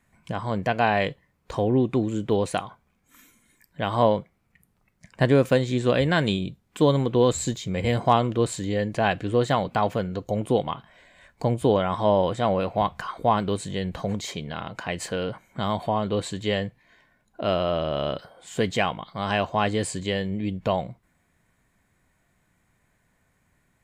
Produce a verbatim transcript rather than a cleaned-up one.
然后你大概投入度是多少，然后他就会分析说，诶，那你做那么多事情，每天花那么多时间在，比如说像我大部分的工作嘛，工作，然后像我也花花很多时间通勤啊，开车，然后花很多时间呃睡觉嘛，然后还有花一些时间运动。